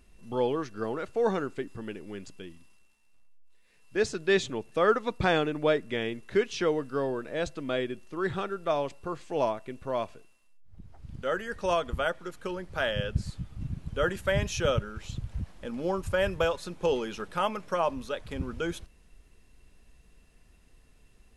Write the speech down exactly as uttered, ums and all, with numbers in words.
broilers grown at four hundred feet per minute wind speed. This additional third of a pound in weight gain could show a grower an estimated three hundred dollars per flock in profit. Dirty or clogged evaporative cooling pads, dirty fan shutters, and worn fan belts and pulleys are common problems that can reduce